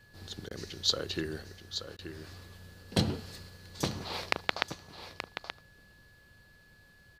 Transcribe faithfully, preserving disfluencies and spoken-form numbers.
Some damage inside here, inside here.